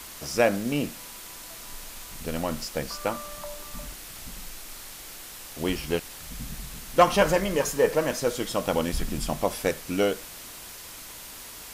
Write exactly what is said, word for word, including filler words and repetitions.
amis. Donnez-moi un petit instant. Oui, je l'ai. Donc, chers amis, merci d'être là. Merci à ceux qui sont abonnés, ceux qui ne sont pas, faites-le.